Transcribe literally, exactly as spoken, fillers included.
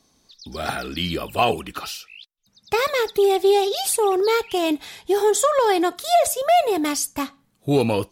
Vähän liian vauhdikas. Tämä tie vie isoon mäkeen, johon Suloeno kielsi menemästä, huomautti